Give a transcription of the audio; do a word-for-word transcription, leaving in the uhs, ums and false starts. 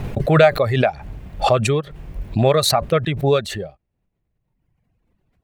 କୁକୁଡ଼ା କହିଲା, ହଜୁର, ମୋର ସାତଟି ପୁଅ ଝିଅ।